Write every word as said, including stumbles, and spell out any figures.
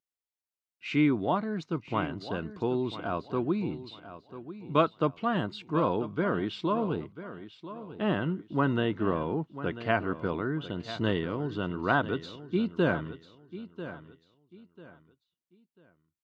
She waters the plants and pulls out the weeds, but the plants grow very slowly. And when they grow, the caterpillars and snails and rabbits eat them.